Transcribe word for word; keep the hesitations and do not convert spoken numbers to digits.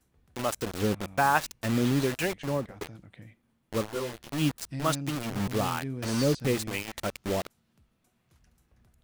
They must have driven uh, fast, and they neither drink nor got that. Okay. What little weeds must be even dry, and in no case may you touch water.